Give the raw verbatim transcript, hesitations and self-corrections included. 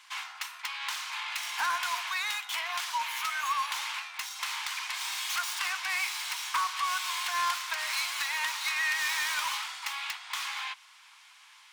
I know we can pull through. Trust in me, I put my faith in you.